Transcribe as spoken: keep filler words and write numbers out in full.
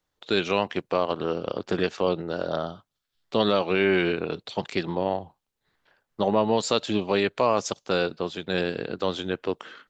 des gens qui parlent euh, au téléphone euh, dans la rue euh, tranquillement. Normalement, ça, tu ne le voyais pas à certains- dans une, dans une époque.